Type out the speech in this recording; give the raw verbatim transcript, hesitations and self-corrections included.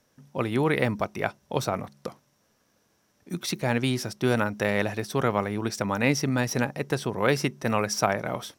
oli juuri empatia, osanotto. Yksikään viisas työnantaja ei lähde surevalle julistamaan ensimmäisenä, että suru ei sitten ole sairaus.